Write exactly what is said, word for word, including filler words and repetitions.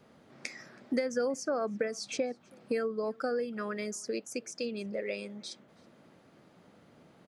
There is also a breast-shaped hill locally known as Sweet Sixteen in the range.